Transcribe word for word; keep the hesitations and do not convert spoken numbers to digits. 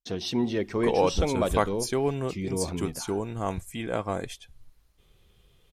Geordnete Fraktionen und Institutionen haben viel erreicht.